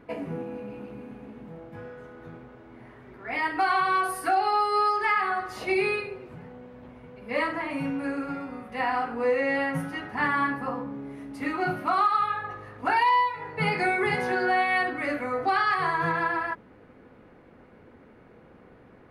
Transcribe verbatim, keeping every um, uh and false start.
Grandma sold out cheap, and they moved out west to Pineville, to a farm where bigger, richer land, river wide.